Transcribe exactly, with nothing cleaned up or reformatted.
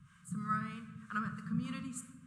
some rain, and I'm at the community